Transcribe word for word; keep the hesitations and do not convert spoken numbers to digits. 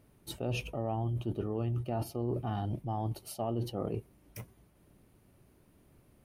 He was fetched around to the ruined castle and Mount Solitary.